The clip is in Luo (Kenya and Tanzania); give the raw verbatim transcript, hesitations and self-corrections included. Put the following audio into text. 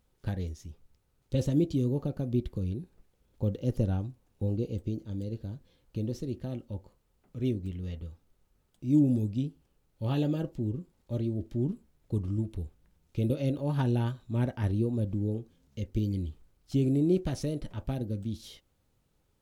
currency. Pesa mitiyogo kaka Bitcoin kod Ethereum onge e piny Amerika kendo sirikal ok riw gi lwedo. Iumo gi. Ohala mar pur oriwo pur kod lupo kendo en ohala mar ariyo maduong' e pinyni. Chiegni ni pasent apar gabich